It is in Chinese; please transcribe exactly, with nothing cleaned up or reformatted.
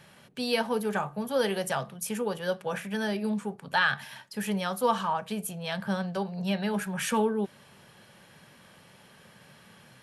毕业后就找工作的这个角度，其实我觉得博士真的用处不大，就是你要做好这几年，可能你都你也没有什么收入。